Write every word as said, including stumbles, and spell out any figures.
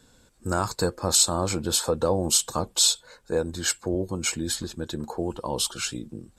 Nach der Passage des Verdauungstrakts werden die Sporen schließlich mit dem Kot ausgeschieden.